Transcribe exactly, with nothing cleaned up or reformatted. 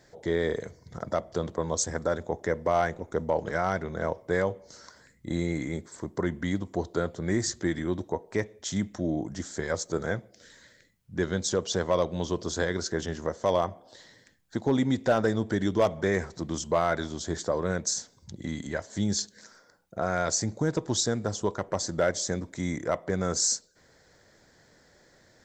qualquer, adaptando para a nossa realidade, em qualquer bar, em qualquer balneário, né, hotel, e, e foi proibido, portanto, nesse período, qualquer tipo de festa, né, devendo ser observado algumas outras regras que a gente vai falar. Ficou limitada aí no período aberto dos bares, dos restaurantes e, e afins, a cinquenta por cento da sua capacidade, sendo que apenas